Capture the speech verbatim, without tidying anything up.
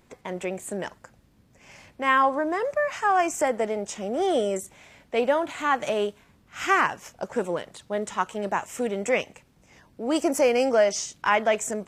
and drink some milk. Now, remember how I said that in Chinese, they don't have a have equivalent when talking about food and drink. We can say in English, I'd like some